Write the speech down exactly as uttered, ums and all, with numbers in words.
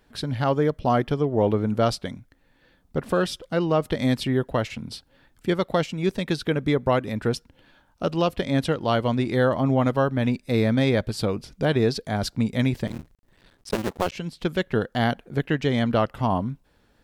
and how they apply to the world of investing. But first, I love to answer your questions. If you have a question you think is going to be of broad interest, I'd love to answer it live on the air on one of our many A M A episodes. That is, Ask Me Anything. Send your questions to Victor at victor j m dot com.